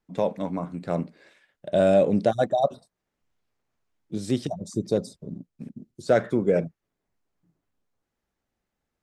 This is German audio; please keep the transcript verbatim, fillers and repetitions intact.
top noch machen kann. Äh, und da gab es Sicherheitssituationen. Sag du gerne.